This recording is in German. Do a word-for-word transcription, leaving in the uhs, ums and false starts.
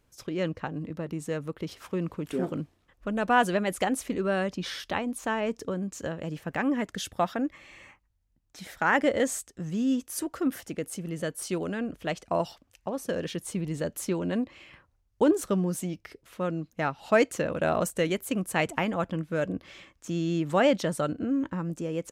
konstruieren kann über diese wirklich frühen Kulturen. Ja. Wunderbar. Also wir haben jetzt ganz viel über die Steinzeit und äh, ja, die Vergangenheit gesprochen. Die Frage ist, wie zukünftige Zivilisationen, vielleicht auch außerirdische Zivilisationen, unsere Musik von ja, heute oder aus der jetzigen Zeit einordnen würden. Die Voyager-Sonden, ähm, die ja jetzt